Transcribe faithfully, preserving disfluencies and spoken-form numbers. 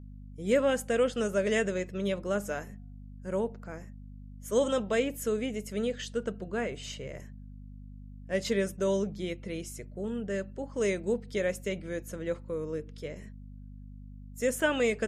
Ева осторожно заглядывает мне в глаза. Робко. Словно боится увидеть в них что-то пугающее. А через долгие три секунды пухлые губки растягиваются в легкой улыбке. Те самые,